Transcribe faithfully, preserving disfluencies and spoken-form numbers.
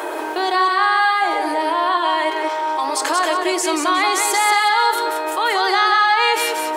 But I lied, almost caught a piece of myself for your life.